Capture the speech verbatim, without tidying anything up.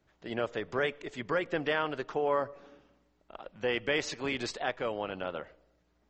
You know, if they break, if you break them down to the core, uh, they basically just echo one another.